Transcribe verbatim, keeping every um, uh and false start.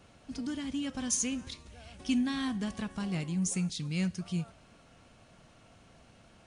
duraria para sempre, que nada atrapalharia um sentimento que